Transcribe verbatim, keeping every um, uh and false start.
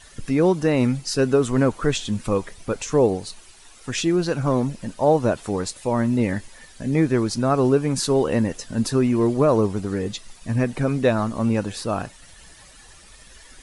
But the old dame said those were no Christian folk, but trolls, for she was at home in all that forest far and near, and knew there was not a living soul in it until you were well over the ridge, and had come down on the other side.